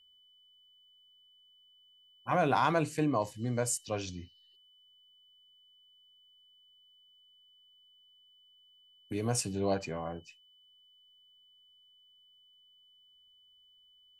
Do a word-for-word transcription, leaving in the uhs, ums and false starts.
عمل عمل فيلم او فيلمين بس تراجيدي. بيمثل دلوقتي اه عادي.